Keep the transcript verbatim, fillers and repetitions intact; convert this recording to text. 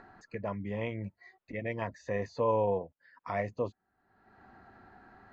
que también tienen acceso a estos